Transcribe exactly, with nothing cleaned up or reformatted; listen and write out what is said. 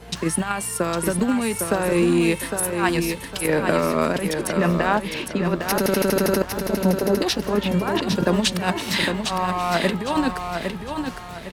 из нас задумается и станет все-таки родителем, да, и вот молодежь это очень важно, потому что ребенок, ребенок